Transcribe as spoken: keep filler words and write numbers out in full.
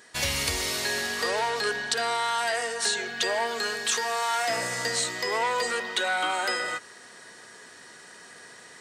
Roll the dice, you don't live twice. Roll the dice.